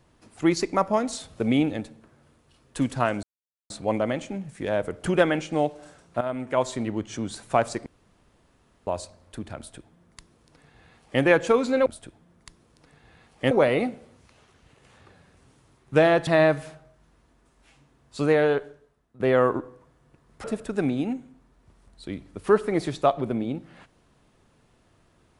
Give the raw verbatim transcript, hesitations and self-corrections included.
three sigma points, the mean and two times one dimension. If you have a two-dimensional um, Gaussian, you would choose five sigma plus two times two. And they are chosen in a two. In a way that have, so they are, they are relative to the mean. So you, the first thing is you start with the mean.